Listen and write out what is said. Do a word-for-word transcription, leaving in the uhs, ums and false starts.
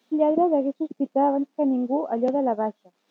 Lladre degué sospitar abans que ningú allò de la baixa.